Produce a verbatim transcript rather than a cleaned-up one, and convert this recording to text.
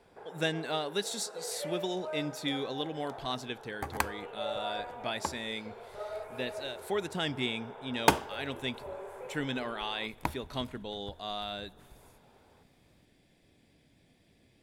Then uh, let's just swivel into a little more positive territory uh, by saying that uh, for the time being, you know, I don't think Truman or I feel comfortable uh,